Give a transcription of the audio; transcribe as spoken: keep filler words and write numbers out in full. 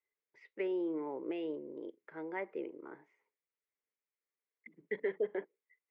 スペインをメインに考えてみます。